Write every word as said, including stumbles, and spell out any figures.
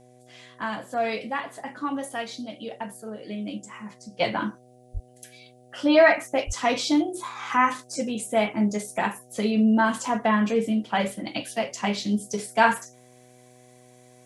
Uh, so that's a conversation that you absolutely need to have together. Clear expectations have to be set and discussed. So you must have boundaries in place and expectations discussed.